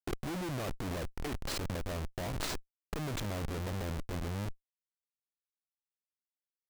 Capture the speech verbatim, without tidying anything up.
Will you not be like pigs and let our flocks come into my room among the women?